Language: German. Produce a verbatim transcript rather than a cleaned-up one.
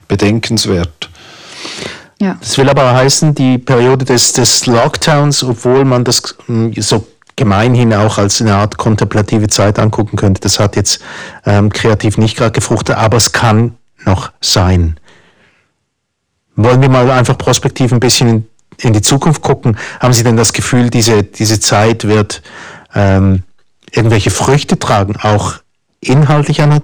bedenkenswert. Ja. Das will aber heißen, die Periode des, des Lockdowns, obwohl man das so gemeinhin auch als eine Art kontemplative Zeit angucken könnte, das hat jetzt ähm, kreativ nicht gerade gefruchtet, aber es kann noch sein. Wollen wir mal einfach prospektiv ein bisschen in, in die Zukunft gucken? Haben Sie denn das Gefühl, diese, diese Zeit wird ähm, irgendwelche Früchte tragen, auch inhaltlicher Natur?